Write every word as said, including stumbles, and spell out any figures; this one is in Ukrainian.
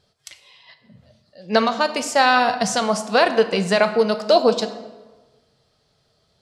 Намагатися самоствердитись за рахунок того, що